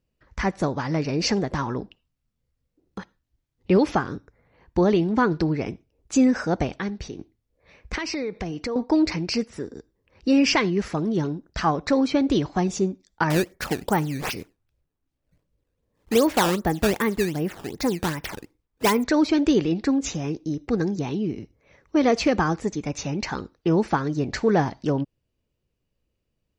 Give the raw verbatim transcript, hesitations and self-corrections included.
他走完了人生的道路。刘访，柏林望都人，今河北安平。他是北周功臣之子，因善于逢迎，讨周宣帝欢心，而宠冠一职。刘访本被按定为辅政大臣，然周宣帝临终前已不能言语，为了确保自己的前程，刘访引出了有